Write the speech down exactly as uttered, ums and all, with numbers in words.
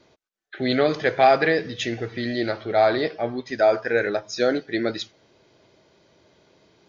Fu inoltre padre di cinque figli naturali avuti da altre relazioni prima di sposarsi.